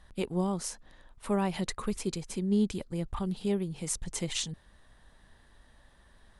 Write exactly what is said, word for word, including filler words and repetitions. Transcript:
It was, for I had quitted it immediately upon hearing his petition.